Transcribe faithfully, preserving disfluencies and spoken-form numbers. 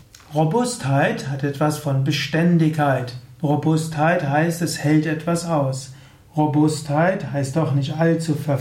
Robustheit hat etwas von Beständigkeit. Robustheit heißt, es hält etwas aus. Robustheit heißt auch nicht allzu verfällt.